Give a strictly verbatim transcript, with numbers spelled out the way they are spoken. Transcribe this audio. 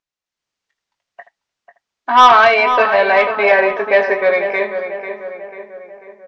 हाँ ये तो है, लाइट नहीं आ रही तो कैसे करेंगे।